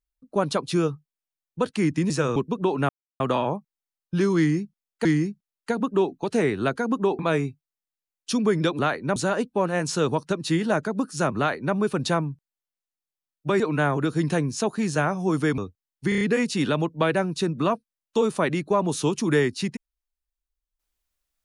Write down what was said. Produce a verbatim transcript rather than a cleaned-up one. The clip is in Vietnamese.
Quan trọng chưa? Bất kỳ tín giờ một mức độ nào đó. Lưu ý, các ý, các mức độ có thể là các mức độ em a. Trung bình động lại năm ra exponential hoặc thậm chí là các mức giảm lại năm mươi phần trăm. Bây hiệu nào được hình thành sau khi giá hồi về mở? Vì đây chỉ là một bài đăng trên blog, tôi phải đi qua một số chủ đề chi tiết.